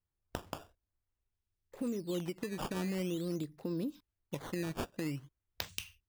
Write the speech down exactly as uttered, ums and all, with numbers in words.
kumi bw'ogikubisaamu emirundi kkumi ofuna kkumi.